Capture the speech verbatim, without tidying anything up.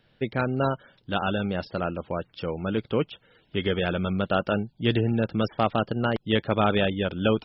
አፍሪካና ለዓለም ያስተላለፏቸው መልእክቶች የገበያ ለመመጣጠን፣ የድህነት መስፋፋትና የከባቢ አየር ለውጥ